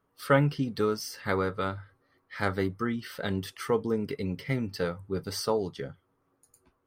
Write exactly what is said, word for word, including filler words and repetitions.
Frankie does, however, have a brief and troubling encounter with a soldier.